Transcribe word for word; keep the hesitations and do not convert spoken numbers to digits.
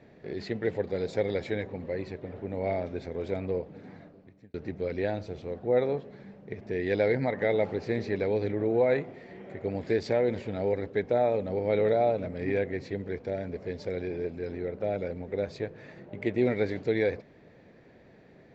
Eh, siempre fortalecer relaciones con países con los que uno va desarrollando distintos tipos de alianzas o acuerdos, este, y a la vez marcar la presencia y la voz del Uruguay, que como ustedes saben es una voz respetada, una voz valorada, en la medida que siempre está en defensa de la libertad, de la democracia, y que tiene una trayectoria de